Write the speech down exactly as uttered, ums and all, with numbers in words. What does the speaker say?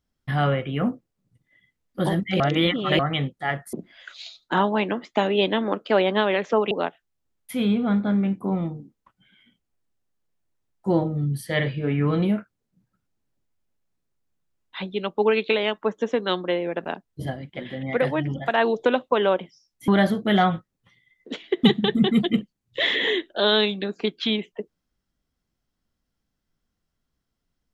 a ver yo. Entonces me Ok. dijo que llegaban en taxi. Ah, bueno, está bien, amor, que vayan a ver al sobrino. Sí, van también con, con Sergio Junior. Ay, yo no puedo creer que le hayan puesto ese nombre, de verdad. Sabes que él tenía que Pero bueno, asegurar. para gusto los colores. Segura su pelado. Ay, no, qué chiste.